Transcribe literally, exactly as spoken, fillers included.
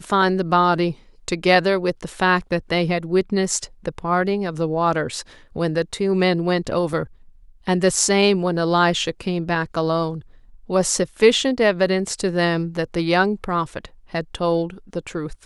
find the body, together with the fact that they had witnessed the parting of the waters when the two men went over, and the same when Elisha came back alone, was sufficient evidence to them that the young prophet had told the truth.